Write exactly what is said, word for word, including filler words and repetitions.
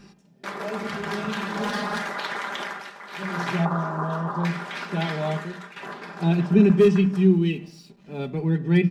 Uh, it's been a busy few weeks, uh, but we're grateful